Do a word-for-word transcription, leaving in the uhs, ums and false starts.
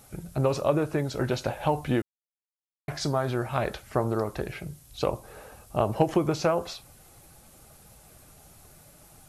And those other things are just to help you maximize your height from the rotation. So um, hopefully this helps.